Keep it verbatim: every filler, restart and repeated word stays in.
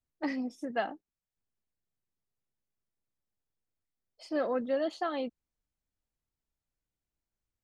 是的，是，我觉得上一